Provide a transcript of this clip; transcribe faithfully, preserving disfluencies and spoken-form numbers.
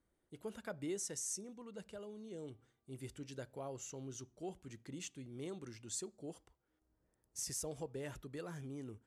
Enquanto a cabeça é símbolo daquela união, em virtude da qual somos o corpo de Cristo e membros do seu corpo, se São Roberto Bellarmino